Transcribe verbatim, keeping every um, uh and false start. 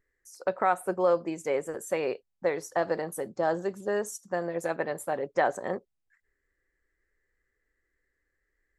across the globe these days that say there's evidence it does exist, then there's evidence that it doesn't.